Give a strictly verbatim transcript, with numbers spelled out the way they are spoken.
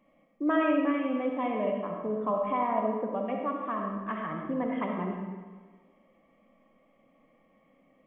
ไม่ไม่ไม่ใช่เลยค่ะคือเขาแค่รู้สึกว่าไม่ชอบทานอาหารที่มันไขมัน